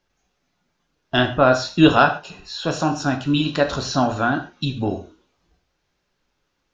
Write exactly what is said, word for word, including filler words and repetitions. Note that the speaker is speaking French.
Impasse Urac, soixante-cinq mille quatre cent vingt Ibos